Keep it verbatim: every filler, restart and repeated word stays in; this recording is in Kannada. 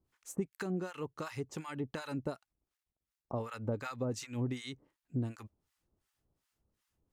ಸಿಕ್ಕಂಗ ರೊಕ್ಕ ಹೆಚ್ಚು ಮಾಡಿಟ್ಟಾರಂತ. ಅವರ ದಗಾಬಾಜಿ ನೋಡಿ ನಂಗೆ